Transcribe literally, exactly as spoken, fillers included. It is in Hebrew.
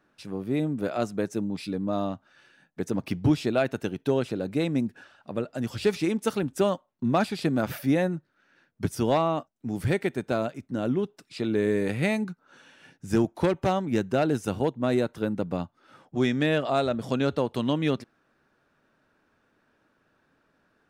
שבבים, ואז בעצם מושלמה, בעצם הכיבוש שלה את הטריטוריה של הגיימינג, אבל אני חושב שאם צריך למצוא משהו שמאפיין בצורה מובהקת את ההתנהלות של הנג, זהו כל פעם ידע לזהות מה יהיה הטרנד הבא. הוא אומר על המכוניות האוטונומיות,